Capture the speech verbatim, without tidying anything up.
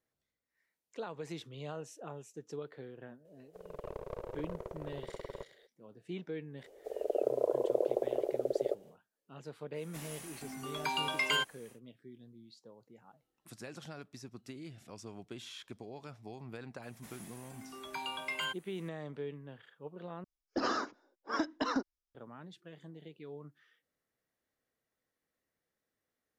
Ich glaube, es ist mehr als, als dazugehören. Bündner oder viele Bündner brauchen schon ein bisschen Berge um sich herum. Also von dem her ist es mehr als nur dazugehören. Wir fühlen uns hier zu Hause. Erzähl doch schnell etwas über dich. Also, wo bist du geboren? Wo? In welchem Teil vom Bündnerland? Ich bin äh, im Bündner Oberland. Romanisch sprechende Region.